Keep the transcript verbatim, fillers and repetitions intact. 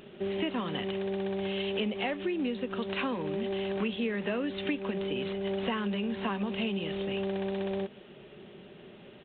Sit on it. In every musical tone, we hear those frequencies sounding simultaneously.